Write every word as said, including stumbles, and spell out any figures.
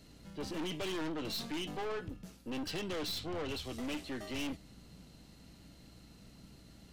Does anybody remember the Speed Board? Nintendo swore this would make your game